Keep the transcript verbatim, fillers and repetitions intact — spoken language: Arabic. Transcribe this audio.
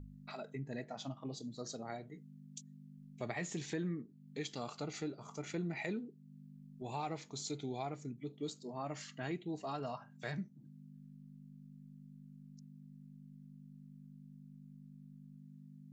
حلقتين ثلاثه عشان اخلص المسلسل والحاجات دي. فبحس الفيلم قشطه، اختار فيلم اختار فيلم حلو وهعرف قصته وهعرف البلوت تويست وهعرف نهايته في قعده واحده، فاهم؟